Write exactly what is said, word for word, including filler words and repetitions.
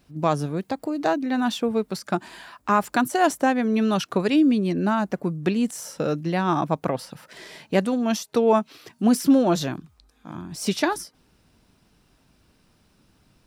базовую такую, да, для нашего выпуска. А в конце оставим немножко времени на такой блиц для вопросов. Я думаю, что мы сможем сейчас